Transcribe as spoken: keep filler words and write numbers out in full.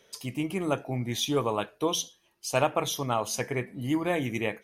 Els qui tinguin la condició d'electors serà personal secret lliure i directe.